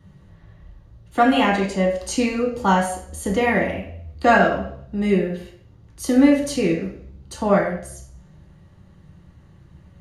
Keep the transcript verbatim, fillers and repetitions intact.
From the adjective to plus sedere, go, move, to move to, towards.